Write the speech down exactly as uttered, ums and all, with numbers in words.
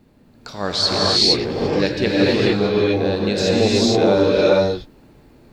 Car seat для тех, которые не смогут